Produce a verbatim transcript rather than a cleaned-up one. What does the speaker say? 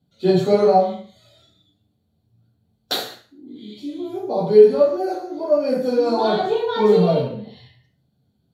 Change করো না। বাপের জন্মে এরকম কোনো মেয়ে হয়।